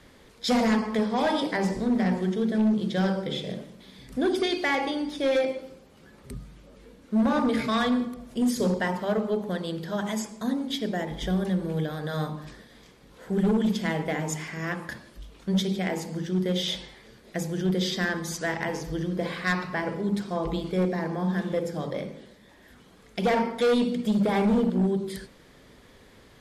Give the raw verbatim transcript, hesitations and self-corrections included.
جرقه هایی از اون در وجودمون ایجاد بشه. نکته بعد این که ما میخوایم این صحبت ها رو بکنیم تا از آنچه بر جان مولانا حلول کرده از حق، اونچه که از وجودش از وجود شمس و از وجود حق بر او تابیده بر ما هم بتابه. اگر غیب دیدنی بود